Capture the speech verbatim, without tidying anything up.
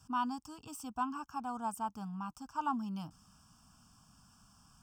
मानोथो एसेबां हाखादावरा जादों माथो खालामहैनो।